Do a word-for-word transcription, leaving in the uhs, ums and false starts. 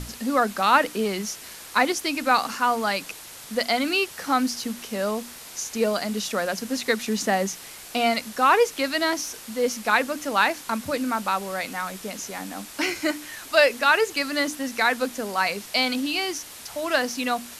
who our God is, I just think about how, like, the enemy comes to kill, steal, and destroy. That's what the scripture says. And God has given us this guidebook to life. I'm pointing to my Bible right now. You can't see, I know. But God has given us this guidebook to life. And he has told us, you know,